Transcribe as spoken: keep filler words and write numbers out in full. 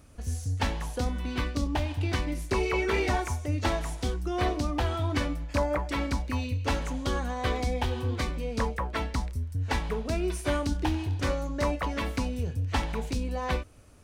Some people make it mysterious. They just go around and hurting people's minds. Yeah. The way some people make you feel, you feel like